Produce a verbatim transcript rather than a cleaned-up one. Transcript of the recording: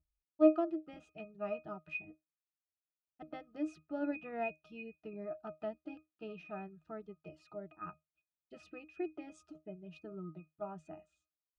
Click on the This Invite option, and then this will redirect you to your authentication for the Discord app. Just wait for this to finish the loading process.